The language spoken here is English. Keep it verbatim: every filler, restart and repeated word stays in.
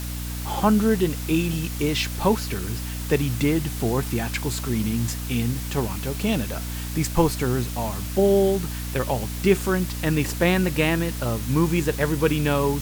one hundred eighty-ish posters that he did for theatrical screenings in Toronto, Canada. These posters are bold, they're all different, and they span the gamut of movies that everybody knows,